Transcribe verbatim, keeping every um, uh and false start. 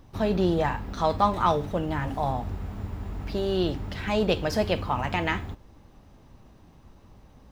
ค่อยดีอ่ะเขาต้องเอาคนงานออกพี่ให้เด็กมาช่วยเก็บของแล้วกันนะ